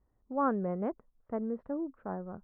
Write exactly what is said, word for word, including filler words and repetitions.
One minute, said Mister Hoopdriver.